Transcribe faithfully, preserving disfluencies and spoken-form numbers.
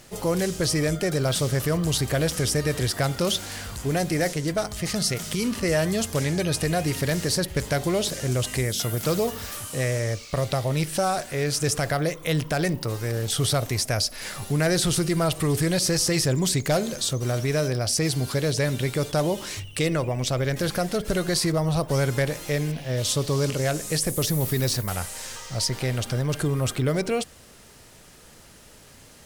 con el presidente de la Asociación Musicales tres D de Tres Cantos, una entidad que lleva, fíjense, quince años poniendo en escena diferentes espectáculos en los que sobre todo eh, protagoniza, es destacable el talento de sus artistas. Una de sus últimas producciones es Seis el musical, sobre las vidas de las seis mujeres de Enrique octavo, que no vamos a ver en Tres Cantos, pero que sí vamos a poder ver en eh, Soto del Real este próximo fin de semana. Así que nos tenemos que ir unos kilómetros.